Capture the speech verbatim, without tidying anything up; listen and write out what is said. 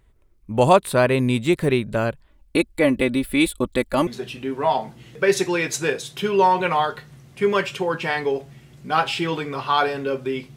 ਬਹੁਤ ਸਾਰੇ ਨਿੱਜੀ ਖਰੀਦਦਾਰ ਇੱਕ ਘੰਟੇ ਦੀ ਫੀਸ ਉੱਤੇ ਕੰਮ that you do wrong. Basically it's this, too long an arc, too much torch angle, not shielding the hot end of the